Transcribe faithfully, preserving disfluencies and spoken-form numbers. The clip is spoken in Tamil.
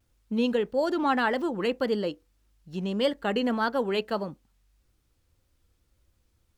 நீங்கள் போதுமான அளவு உழைப்பதில்லை. இனிமேல் கடினமாக உழைக்கவும்.